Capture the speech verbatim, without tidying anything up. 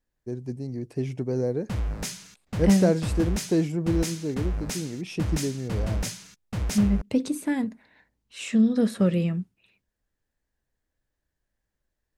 dediğin gibi tecrübeleri. Hep Evet. tercihlerimiz tecrübelerimize göre dediğin gibi şekilleniyor yani. Evet. Peki sen şunu da sorayım.